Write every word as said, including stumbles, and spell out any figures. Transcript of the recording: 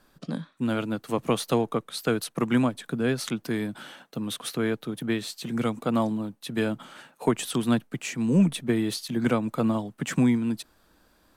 Наверное, это вопрос того, как ставится проблематика, да, если ты там искусствовед, у тебя есть телеграм-канал, но тебе хочется узнать, почему у тебя есть телеграм-канал, почему именно